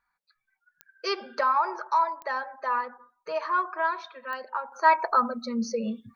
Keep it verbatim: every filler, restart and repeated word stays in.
It dawns on them that they have crashed right outside the emergency.